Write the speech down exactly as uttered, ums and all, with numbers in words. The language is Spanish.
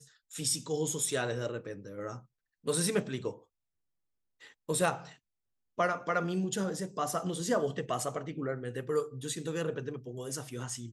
físicos o sociales de repente, ¿verdad? No sé si me explico. O sea, para, para mí muchas veces pasa, no sé si a vos te pasa particularmente, pero yo siento que de repente me pongo desafíos así